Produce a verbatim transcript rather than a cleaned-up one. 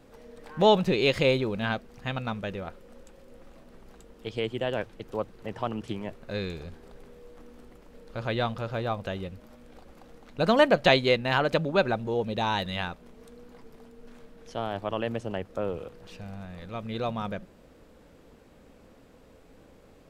โบมถือ เอ เค อยู่นะครับให้มันนำไปดีกว่า เอ เค ที่ได้จากไอตัวในท่อน้ำทิ้งอ่ะเออค่อยๆย่องค่อยๆย่องใจเย็นเราต้องเล่นแบบใจเย็นนะครับเราจะบู๊แบบลัมโบไม่ได้นะครับใช่เพราะเราเล่นเป็นสไนเปอร์ใช่รอบนี้เรามาแบบ